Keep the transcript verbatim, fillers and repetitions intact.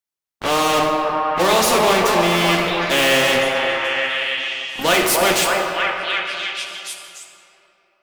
Um, we're also going to need a light switch